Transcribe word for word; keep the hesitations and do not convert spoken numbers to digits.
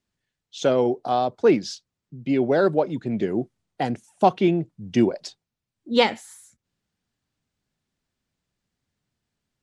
So uh, please be aware of what you can do and fucking do it. Yes.